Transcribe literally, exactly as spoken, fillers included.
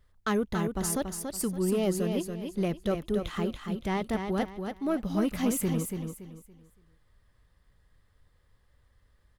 আৰু তাৰ পাছত চুবুৰীয়া এজনে লেপটপটোৰ ঠাইত ফুটা এটা পোৱাত মই ভয় খাইছিলোঁ।